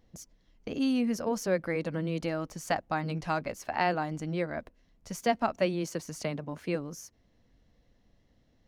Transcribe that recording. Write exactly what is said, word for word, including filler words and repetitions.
The E U has also agreed on a new deal to set binding targets for airlines in Europe to step up their use of sustainable fuels.